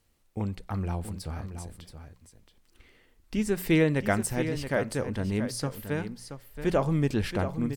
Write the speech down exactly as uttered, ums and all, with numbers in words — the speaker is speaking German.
und am Laufen zu halten sind. Diese fehlende Ganzheitlichkeit der Unternehmenssoftware wird auch im Mittelstand nun